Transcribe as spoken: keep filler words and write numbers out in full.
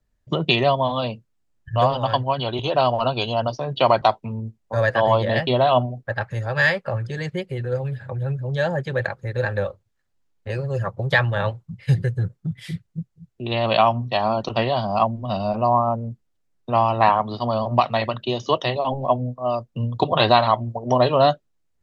giữa kỳ đấy ông ơi. Đúng Nó nó rồi. không có nhiều lý thuyết đâu, mà nó kiểu như là nó sẽ cho bài tập Rồi bài tập thì rồi này dễ, kia đấy ông. bài tập thì thoải mái, còn chứ lý thuyết thì tôi không không không, không nhớ thôi, chứ bài tập thì tôi làm được, kiểu tôi học cũng chăm mà ông. Ghê vậy ông, trời ơi tôi thấy là ông hả, lo lo làm rồi xong rồi ông bận này bận kia suốt thế, ông ông ờ, cũng có thời gian học một môn đấy luôn á.